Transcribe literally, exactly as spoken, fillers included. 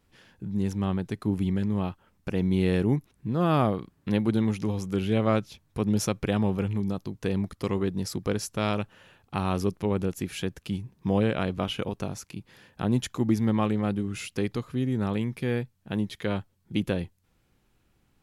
Dnes máme takú výmenu a premiéru. No a nebudem už dlho zdržiavať, poďme sa priamo vrhnúť na tú tému, ktorou je dnes Superstar a zodpovedať si všetky moje aj vaše otázky. Aničku by sme mali mať už v tejto chvíli na linke. Anička, vítaj.